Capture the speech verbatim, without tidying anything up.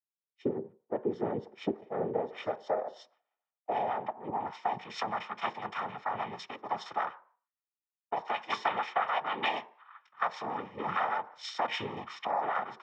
She represents she created success. And we want to thank you so much for taking the time to finally speak with us today. Well, thank you so much for having me. Absolutely, you have such a unique story.